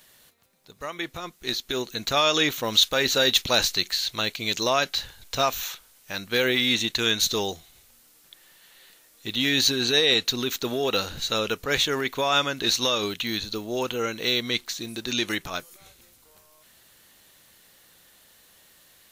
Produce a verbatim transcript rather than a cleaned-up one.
The Brumby pump is built entirely from space-age plastics, making it light, tough and very easy to install. It uses air to lift the water, so the pressure requirement is low due to the water and air mix in the delivery pipe.